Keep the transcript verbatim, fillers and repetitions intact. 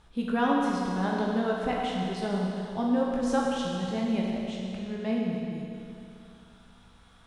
He grounds his demand on no affection of his own, on no presumption that any affection can remain with me.